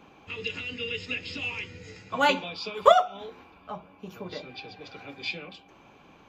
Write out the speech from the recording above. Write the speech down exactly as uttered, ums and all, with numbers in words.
Oh, the handle is left side. Oh, wait. Oh, oh, he called it. Sanchez must have had the shout.